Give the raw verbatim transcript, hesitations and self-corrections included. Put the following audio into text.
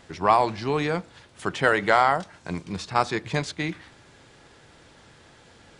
There's Raul Julia for Terry Garr and Nastasia Kinski.